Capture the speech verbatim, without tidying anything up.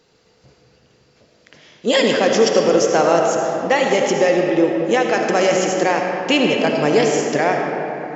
Я не хочу, чтобы расставаться. Да, я тебя люблю. Я как твоя сестра. Ты мне как моя сестра.